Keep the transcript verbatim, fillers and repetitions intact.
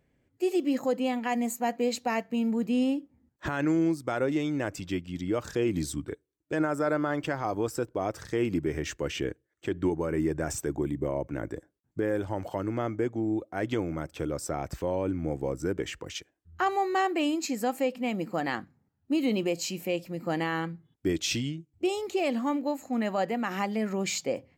دیدی بی خودی انقدر نسبت بهش بدبین بودی؟ هنوز برای این نتیجه گیری ها خیلی زوده. به نظر من که حواست باید خیلی بهش باشه که دوباره یه دسته گلی به آب نده. به الهام خانومم بگو اگه اومد کلاس اطفال مواظبش باشه. اما من به این چیزا فکر نمی کنم. میدونی به چی فکر می کنم؟ به چی؟ به این که الهام گفت خانواده محل رشده